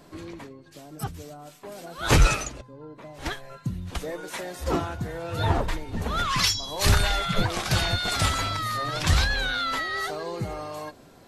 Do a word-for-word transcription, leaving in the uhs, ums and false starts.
Ever since my girl left me, my whole life ain't happened so long, so long.